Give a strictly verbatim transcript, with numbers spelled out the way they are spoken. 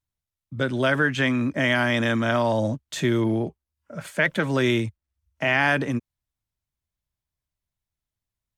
but leveraging A I and M L to effectively add and